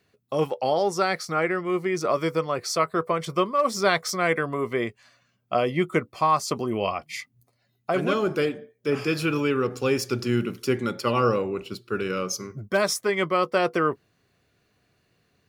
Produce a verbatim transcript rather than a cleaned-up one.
of all Zack Snyder movies, other than like Sucker Punch, the most Zack Snyder movie uh, you could possibly watch. I, I know they they digitally replaced the dude of Tig Notaro, which is pretty awesome. Best thing about that, they're